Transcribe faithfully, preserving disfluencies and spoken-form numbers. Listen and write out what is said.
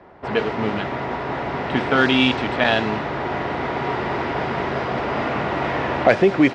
It's a bit with movement. two thirty, two ten. I think we've